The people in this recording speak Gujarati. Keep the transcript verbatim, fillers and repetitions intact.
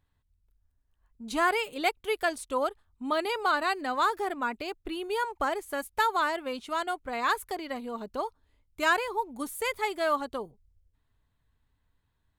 જ્યારે ઇલેક્ટ્રિકલ સ્ટોર મને મારા નવા ઘર માટે પ્રીમિયમ પર સસ્તા વાયર વેચવાનો પ્રયાસ કરી રહ્યો હતો ત્યારે હું ગુસ્સે થઈ ગયો હતો.